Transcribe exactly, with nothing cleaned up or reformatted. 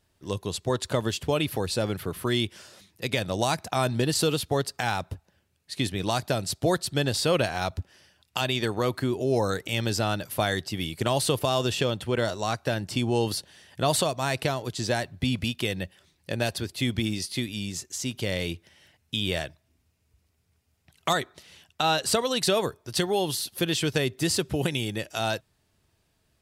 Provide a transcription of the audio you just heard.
Local sports coverage twenty-four seven for free. Again, the Locked On Minnesota Sports app, excuse me, Locked On Sports Minnesota app on either Roku or Amazon Fire T V. You can also follow the show on Twitter at Locked On T-Wolves and also at my account, which is at B Beacon, and that's with two B's, two E's, C K E N. All right, uh, Summer League's over. The Timberwolves finished with a disappointing uh